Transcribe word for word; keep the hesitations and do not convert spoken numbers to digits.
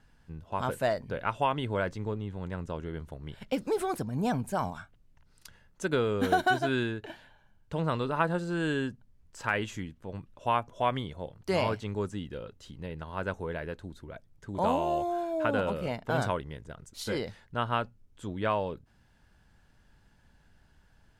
嗯花粉，花粉对啊，花蜜回来经过蜜蜂的酿造就会变蜂蜜。哎、欸，蜜蜂怎么酿造啊？这个就是通常都是它，它就是采取蜂花花蜜以后，然后经过自己的体内，然后它再回来再吐出来，吐到它的蜂巢里面这样子。是、哦 okay, 嗯，那它主要